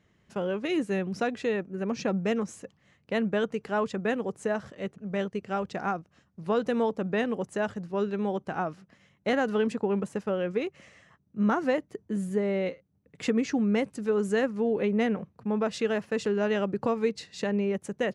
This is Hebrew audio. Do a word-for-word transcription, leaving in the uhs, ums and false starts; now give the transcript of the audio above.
הרביעי זה מושג שזה מה שהבן עושה. כן, ברטי קראוץ' הבן רוצח את ברטי קראוץ' האב. וולדמורט הבן רוצח את וולדמורט האב. אלה הדברים שקורים בספר הרביעי. מוות זה כשמישהו מת ועוזב והוא איננו, כמו בשיר היפה של דליה רביקוביץ' שאני אצטט.